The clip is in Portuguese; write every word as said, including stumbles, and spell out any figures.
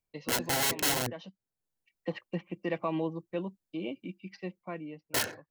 E se você fosse famoso, você acha que você seria famoso pelo quê? E o que, que você faria, assim?